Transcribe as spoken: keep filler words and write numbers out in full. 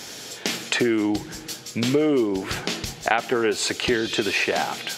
to move after it is secured to the shaft.